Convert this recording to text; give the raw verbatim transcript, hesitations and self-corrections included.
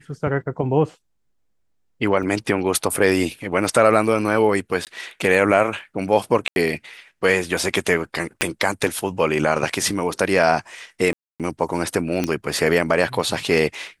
gusto estar acá con vos. Igualmente, un gusto, Freddy. Y bueno, estar hablando de nuevo y pues querer hablar con vos porque pues yo sé que te, te encanta el fútbol y la verdad es que sí me gustaría eh, un poco en este mundo y pues sí habían varias cosas que